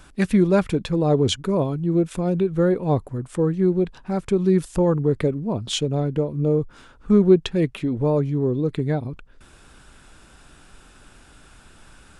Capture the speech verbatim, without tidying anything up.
If you left it till I was gone, you would find it very awkward, for you would have to leave Thornwick at once, and I don't know who would take you while you were looking out."